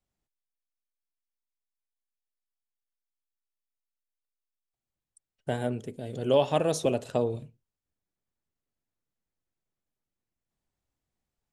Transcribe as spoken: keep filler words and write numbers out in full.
فهمتك، ايوه، اللي هو حرص ولا تخون.